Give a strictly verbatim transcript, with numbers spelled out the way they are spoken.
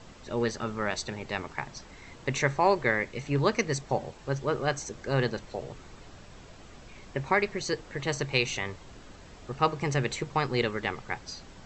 always overestimate Democrats. But Trafalgar, if you look at this poll, let's, let, let's go to this poll. The party participation, Republicans have a two-point lead over Democrats.